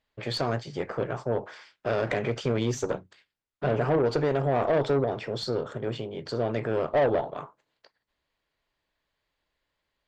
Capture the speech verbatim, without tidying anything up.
去上了几节课，然后呃感觉挺有意思的。呃，然后我这边的话，澳洲网球是很流行，你知道那个澳网吧？